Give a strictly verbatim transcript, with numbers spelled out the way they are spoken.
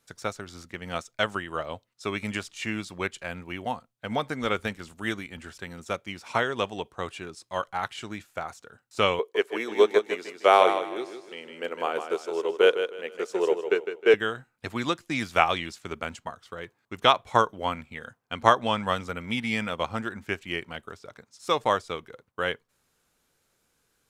successors is giving us every row, so we can just choose which end we want. And one thing that I think is really interesting is that these higher level approaches are actually faster. So if we look at these values, let me minimize this a little bit, make this a little bit bigger. If we look at these values for the benchmarks, right, we've got part one here, and part one runs at a median of one hundred fifty-eight microseconds. So far, so good, right?